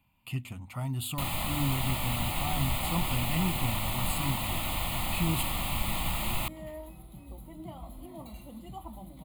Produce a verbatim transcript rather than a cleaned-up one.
kitchen, trying to sort through everything, find something, anything. Let's see. She was.